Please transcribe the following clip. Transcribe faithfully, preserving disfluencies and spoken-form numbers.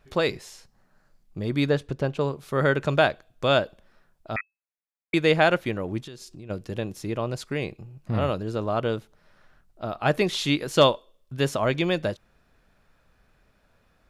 place. Maybe there's potential for her to come back, but uh, maybe they had a funeral. We just, you know, didn't see it on the screen. Hmm. I don't know. There's a lot of, uh, I think she, so this argument that